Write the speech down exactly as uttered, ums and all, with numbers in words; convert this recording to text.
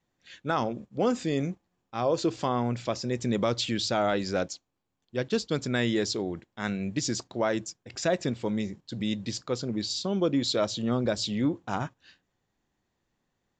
Now, one thing I also found fascinating about you, Sarah, is that you're just twenty-nine years old, and this is quite exciting for me to be discussing with somebody who's as young as you are.